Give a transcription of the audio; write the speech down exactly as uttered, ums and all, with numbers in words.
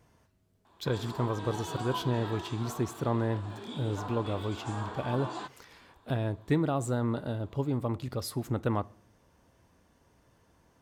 Cześć, witam Was bardzo serdecznie. Wojciech Gil z tej strony z bloga wojciech gil kropka p l. Tym razem powiem Wam kilka słów na temat